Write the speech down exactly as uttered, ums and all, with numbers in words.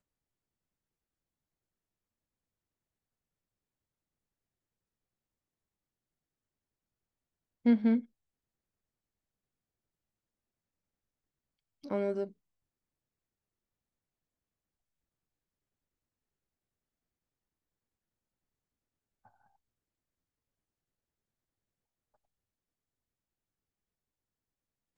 Hı hı, anladım.